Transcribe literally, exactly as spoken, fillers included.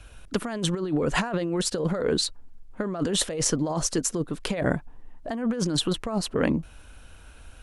The friends really worth having were still hers. Her mother's face had lost its look of care, and her business was prospering.